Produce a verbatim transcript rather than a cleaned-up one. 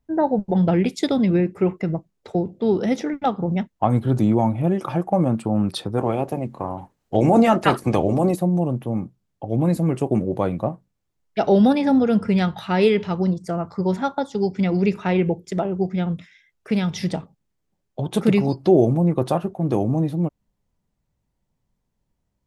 한다고 막 난리치더니 왜 그렇게 막 더 또 해주려 그러냐? 아니, 그래도 이왕 할, 할 거면 좀 제대로 해야 되니까. 어머니한테, 야, 근데 어머니 선물은 좀, 어머니 선물 조금 오바인가? 야, 어머니 선물은 그냥 과일 바구니 있잖아. 그거 사가지고 그냥 우리 과일 먹지 말고 그냥, 그냥 주자. 어차피 그리고, 그거 또 어머니가 자를 건데 어머니 선물